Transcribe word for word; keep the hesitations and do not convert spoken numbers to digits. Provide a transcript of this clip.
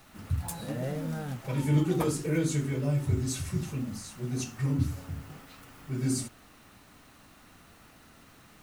Amen. But if you look at those areas of your life with this fruitfulness, with this growth, with this